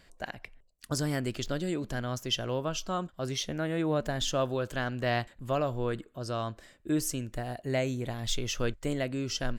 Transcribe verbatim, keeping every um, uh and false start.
Az ajándék is nagyon jó, utána azt is elolvastam, az is egy nagyon jó hatással volt rám, de valahogy az a őszinte leírás, és hogy tényleg ő sem